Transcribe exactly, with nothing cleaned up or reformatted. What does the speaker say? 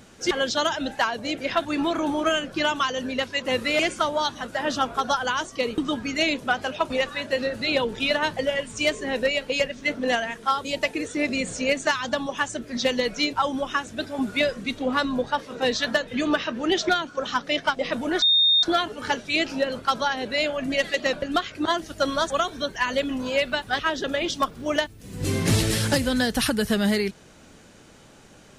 على جرائم التعذيب يحبوا يمروا مرور الكرام على الملفات هذه. صواب انتهجها القضاء العسكري منذ بداية بعد الحكم الملفات هذه وغيرها. السياسة هذه هي الإفلات من العقاب، هي تكريس هذه السياسة، عدم محاسبة الجلادين أو محاسبتهم بتهم مخففة جدا. اليوم ما يحبوناش نعرفوا الحقيقة، ما يحبوناش نعرف الخلفيات للقضاء هذا والملفات هذه. المحكمة لفت النص ورفضت إعلام النيابة، حاجة ماهيش مقبولة. أيضا تحدث مهاري